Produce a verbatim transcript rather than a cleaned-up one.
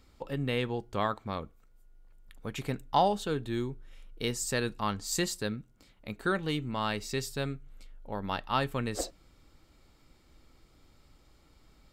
enable dark mode. What you can also do is set it on system, and currently my system or my iPhone is